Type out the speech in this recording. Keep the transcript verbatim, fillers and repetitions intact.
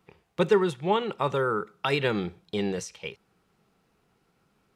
But there was one other item in this case.